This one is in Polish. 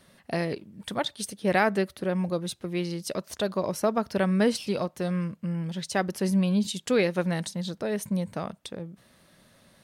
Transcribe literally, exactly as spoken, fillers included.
Czy masz jakieś takie rady, które mogłabyś powiedzieć, od czego osoba, która myśli o tym, że chciałaby coś zmienić i czuje wewnętrznie, że to jest nie to, czy